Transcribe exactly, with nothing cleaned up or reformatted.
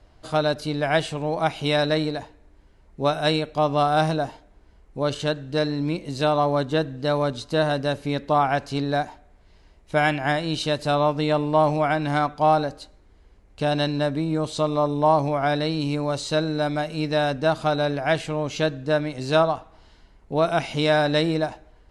دخلت العشر أحيا ليله وأيقظ أهله وشد المئزر وجد واجتهد في طاعة الله. فعن عائشة رضي الله عنها قالت: كان النبي صلى الله عليه وسلم إذا دخل العشر شد مئزره وأحيا ليله